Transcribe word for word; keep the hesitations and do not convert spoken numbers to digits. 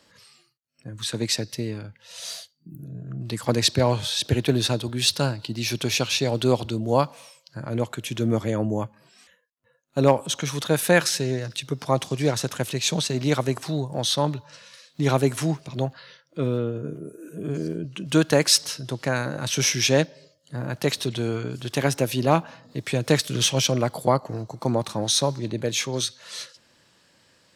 Vous savez que c'était euh, des grandes expériences spirituelles de saint Augustin qui dit « Je te cherchais en dehors de moi, alors que tu demeurais en moi ». Alors, ce que je voudrais faire, c'est un petit peu pour introduire à cette réflexion, c'est lire avec vous ensemble, lire avec vous, pardon, euh, euh, deux textes, donc un, à ce sujet, un texte de, de Thérèse d'Avila et puis un texte de Saint Jean de la Croix qu'on, qu'on commentera ensemble. Il y a des belles choses